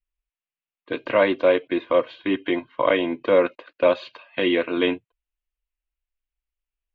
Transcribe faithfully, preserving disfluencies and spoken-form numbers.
The dry type is for sweeping fine dirt, dust, hair, lint.